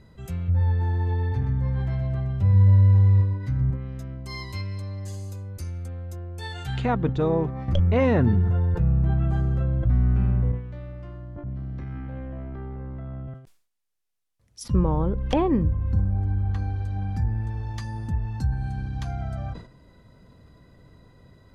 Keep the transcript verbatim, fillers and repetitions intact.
Capital N. Small n.